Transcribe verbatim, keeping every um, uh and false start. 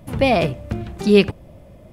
Pé, que